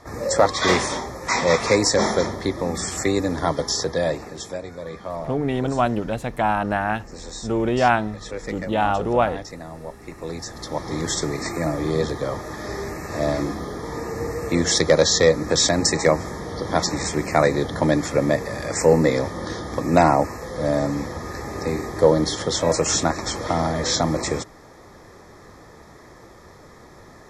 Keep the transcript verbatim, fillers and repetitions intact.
To actually uh, cater for people's feeding habits today is very very hard. พรุ่งนี้มันวันหยุดราชการนะดูหรือยังหยุดยาวด้วย What people eat to what they used to eat, you know, years ago. Um, you used to get a certain percentage of the passengers we carried who'd come in for a, a full meal, but now um, they go in for sort of snacks, pies, sandwiches.